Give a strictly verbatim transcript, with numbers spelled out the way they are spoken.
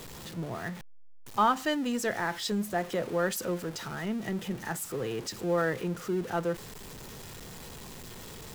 more. Often these are actions that get worse over time and can escalate or include other